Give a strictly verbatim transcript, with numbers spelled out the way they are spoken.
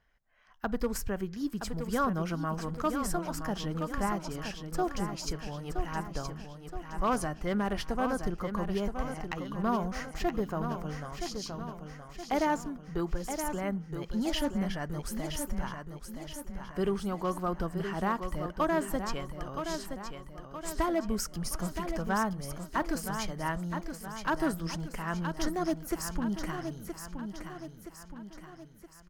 Aby to usprawiedliwić, Aby to mówiono, że małżonkowie mówiono, są oskarżeni o kradzież, co oczywiście było nieprawdą. Poza tym aresztowano Poza tylko kobietę, a jej mąż przebywał na wolności. Erasm był bezwzględny i nie szedł na żadne ustępstwa. Wyróżniał go gwałtowny charakter oraz zaciętość. Stale był z kimś skonfliktowany, a to z sąsiadami, a to z dłużnikami, czy nawet ze wspólnikami.